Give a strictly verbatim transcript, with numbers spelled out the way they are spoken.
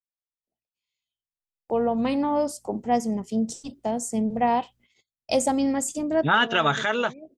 Por lo menos comprarse una finquita, sembrar, esa misma siembra te Ah, va a trabajarla. devolver.